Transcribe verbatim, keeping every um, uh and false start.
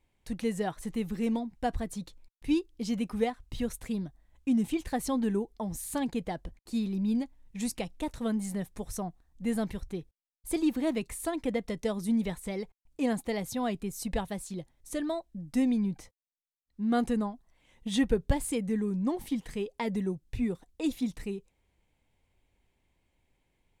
toutes les heures, c'était vraiment pas pratique. Puis, j'ai découvert PureStream, une filtration de l'eau en cinq étapes qui élimine jusqu'à quatre-vingt-dix-neuf pour cent des impuretés. C'est livré avec cinq adaptateurs universels et l'installation a été super facile, seulement deux minutes. Maintenant, je peux passer de l'eau non filtrée à de l'eau pure et filtrée